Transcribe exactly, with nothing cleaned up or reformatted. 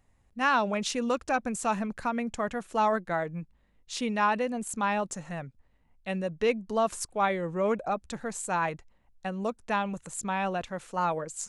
Now, when she looked up and saw him coming toward her flower garden, she nodded and smiled to him, and the big bluff squire rode up to her side and looked down with a smile at her flowers.